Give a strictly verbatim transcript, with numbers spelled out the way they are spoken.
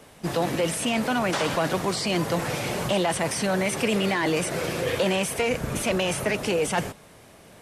Del ciento noventa y cuatro por ciento en las acciones criminales en este semestre que es